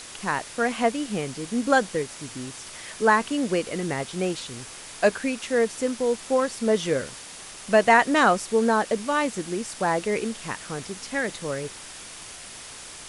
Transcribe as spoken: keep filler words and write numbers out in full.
cat for a heavy-handed and bloodthirsty beast, lacking wit and imagination, a creature of simple force majeure. But that mouse will not advisedly swagger in cat-haunted territory.